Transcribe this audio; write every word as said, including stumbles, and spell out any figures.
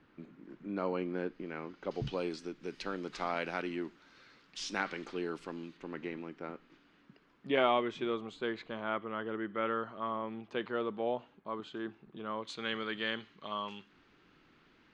knowing that, you know, a couple plays that, that turn the tide? How do you snap and clear from, from a game like that? Yeah, obviously those mistakes can happen. I got to be better. Um, take care of the ball. Obviously, you know, it's the name of the game. Um,